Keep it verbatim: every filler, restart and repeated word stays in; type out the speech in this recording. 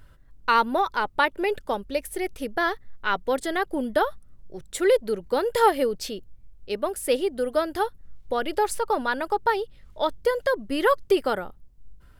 ଆମ ଆପାର୍ଟମେଣ୍ଟ କମ୍ପ୍ଲେକ୍ସରେ ଥିବା ଆବର୍ଜନା କୁଣ୍ଡ ଉଛୁଳି ଦୁର୍ଗନ୍ଧ ହେଉଛି, ଏବଂ ସେହି ଦୁର୍ଗନ୍ଧ ପରିଦର୍ଶକମାନଙ୍କ ପାଇଁ ଅତ୍ୟନ୍ତ ବିରକ୍ତିକର।